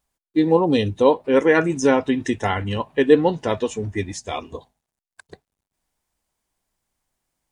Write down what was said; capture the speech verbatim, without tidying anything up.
Il monumento è realizzato in titanio ed è montato su un piedistallo.